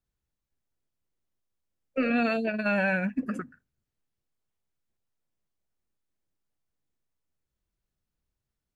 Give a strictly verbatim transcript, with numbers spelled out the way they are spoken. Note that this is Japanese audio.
うんうんうんうんうん。そっかそっか。